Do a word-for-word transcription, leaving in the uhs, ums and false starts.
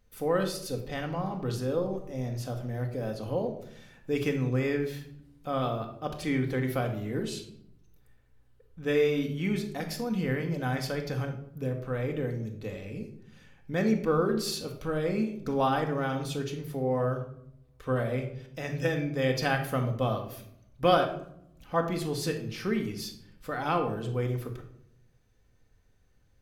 forests of Panama, Brazil, and South America as a whole. They can live uh, up to thirty-five years. They use excellent hearing and eyesight to hunt their prey during the day. Many birds of prey glide around searching for prey, and then they attack from above. But harpies will sit in trees for hours waiting for prey.